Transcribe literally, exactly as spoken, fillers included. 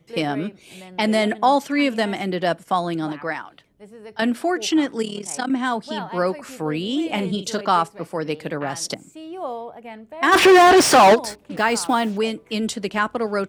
him, and then all three of them ended up falling on the ground. Unfortunately, somehow he broke free and he took off before they could arrest him. After that assault, Guy Swan went into the Capitol Road